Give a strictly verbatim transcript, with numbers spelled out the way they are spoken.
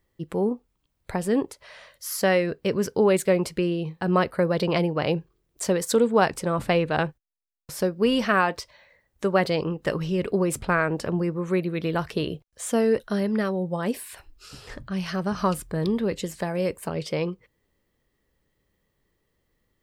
people present. So it was always going to be a micro wedding anyway. So it sort of worked in our favour. So we had the wedding that he had always planned, and we were really, really lucky. So I am now a wife. I have a husband, which is very exciting.